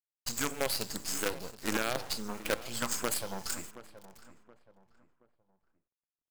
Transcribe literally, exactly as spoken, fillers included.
Si durement cet épisode, et la harpe y manqua plusieurs fois son entrée.